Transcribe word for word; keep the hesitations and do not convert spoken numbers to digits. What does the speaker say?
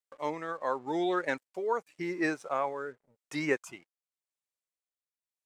owner, our ruler, and fourth, he is our deity.